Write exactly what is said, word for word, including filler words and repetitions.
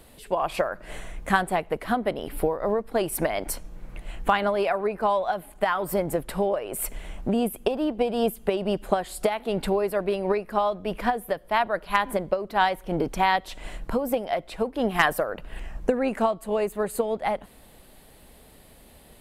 dishwasher. Contact the company for a replacement. Finally, a recall of thousands of toys. These itty bitties baby plush stacking toys are being recalled because the fabric hats and bow ties can detach, posing a choking hazard. The recalled toys were sold at